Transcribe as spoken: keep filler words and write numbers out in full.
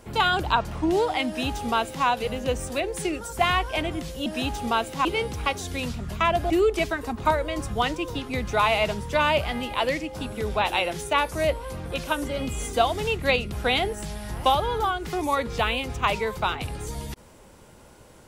Found a pool and beach must-have. It is a swimsuit sack and it is a beach must-have. Even touchscreen compatible. Two different compartments, one to keep your dry items dry and the other to keep your wet items separate. It comes in so many great prints. Follow along for more giant tiger finds.